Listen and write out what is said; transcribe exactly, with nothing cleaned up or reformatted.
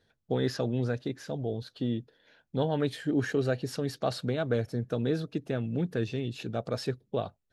Conheço alguns aqui que são bons, que normalmente os shows aqui são em espaços bem abertos, então mesmo que tenha muita gente, dá para circular.